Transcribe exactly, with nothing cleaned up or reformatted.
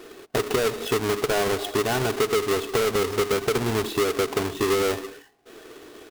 Aquest sotmetrà l'aspirant a totes les proves de determinació que considere.